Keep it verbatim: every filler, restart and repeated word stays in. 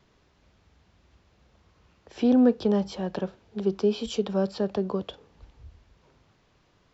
фильмы кинотеатров две тысячи двадцатый год